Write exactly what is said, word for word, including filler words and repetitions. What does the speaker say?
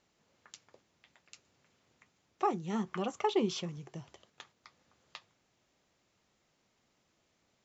понятно расскажи еще анекдот